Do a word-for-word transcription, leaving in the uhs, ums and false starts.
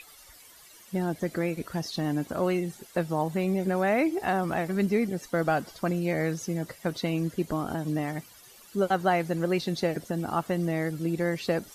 Yeah, that's a great question. It's always evolving in a way. Um, I've been doing this for about twenty years, you know, coaching people on their love lives and relationships and often their leaderships